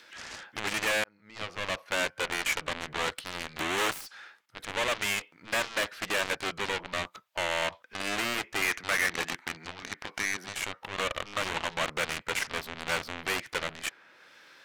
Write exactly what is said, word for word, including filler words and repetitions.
De hogy ugye mi az alapfeltevésed, amiből kiindulsz, hogyha valami nem megfigyelhető dolognak a létét megengedjük, mint null hipotézis, akkor nagyon hamar benépesül az univerzum végtelen is